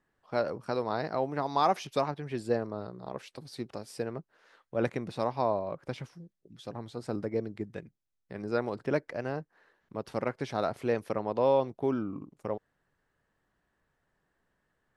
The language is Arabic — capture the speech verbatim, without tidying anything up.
وخ- وخدوا معاه، او مش ما اعرفش بصراحه بتمشي ازاي، ما ما اعرفش التفاصيل بتاع السينما. ولكن بصراحه اكتشفوا، بصراحه المسلسل ده جامد جدا. يعني زي ما قلت لك انا ما اتفرجتش على افلام في رمضان كله في